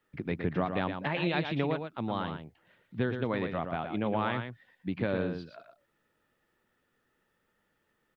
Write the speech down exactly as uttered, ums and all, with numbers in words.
they could drop down. Actually, actually, you know what? I'm lying. There's no way they drop out. You know why? Because